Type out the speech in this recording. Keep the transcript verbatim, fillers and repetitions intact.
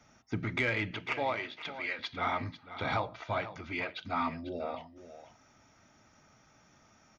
The brigade deploys to Vietnam to help fight the Vietnam War.